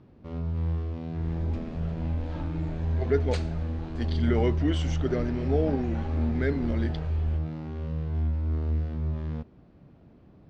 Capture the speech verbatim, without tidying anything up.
Complètement. Et qu'il le repousse jusqu'au dernier moment ou, ou même dans les...